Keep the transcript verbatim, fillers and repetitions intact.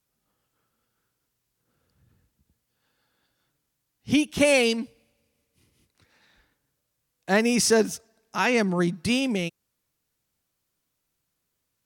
He came and he says, I am redeeming